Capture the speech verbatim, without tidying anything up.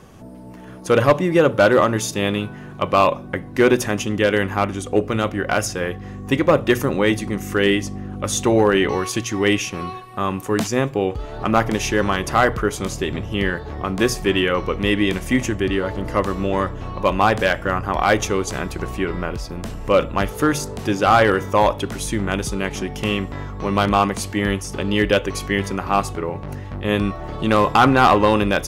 So to help you get a better understanding about a good attention getter and how to just open up your essay, think about different ways you can phrase a story or a situation. Um, for example, I'm not going to share my entire personal statement here on this video, but maybe in a future video I can cover more about my background, how I chose to enter the field of medicine. But my first desire or thought to pursue medicine actually came when my mom experienced a near-death experience in the hospital. And you know, I'm not alone in that